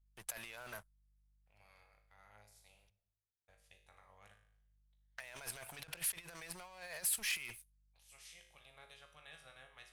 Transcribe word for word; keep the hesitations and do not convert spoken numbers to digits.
italiana. Uma... Ah, sim. É feita na hora. É, mas minha comida preferida mesmo é, é sushi. Sushi, culinária japonesa, né? Mas